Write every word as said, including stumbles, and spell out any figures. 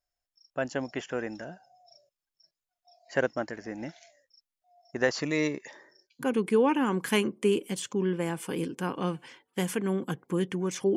ಪಂಚಮುಖಿ ಸ್ಟೋರಿಂದ ಶರತ್ ಮಾತಾಡ್ತಿದ್ದೀನಿ. ಇದು actually du gjorde dig omkring det at skulle være forældre, og hvad for nogle, og både du og Troels